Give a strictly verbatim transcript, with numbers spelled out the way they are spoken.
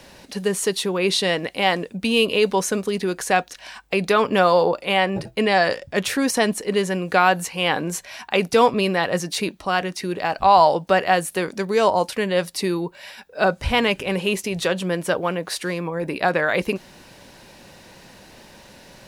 to this situation and being able simply to accept, I don't know, and in a, a true sense, it is in God's hands. I don't mean that as a cheap platitude at all, but as the, the real alternative to uh, panic and hasty judgments at one extreme or the other. I think